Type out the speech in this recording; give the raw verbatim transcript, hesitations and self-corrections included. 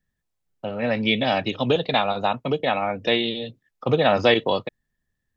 Ừ, nên là nhìn á thì không biết cái nào là rắn, không biết cái nào là dây, không biết cái nào là dây của